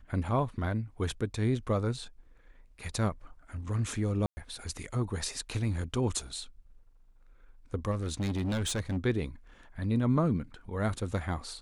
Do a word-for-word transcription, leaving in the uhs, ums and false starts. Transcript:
and Halfman whispered to his brothers, "Get up and run for your lives, as the ogress is killing her daughters." The brothers needed no second bidding, and in a moment were out of the house.